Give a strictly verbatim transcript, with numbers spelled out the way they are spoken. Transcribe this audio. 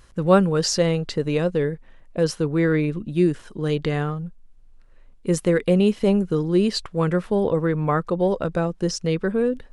the one was saying to the other as the weary youth lay down, "Is there anything the least wonderful or remarkable about this neighborhood?"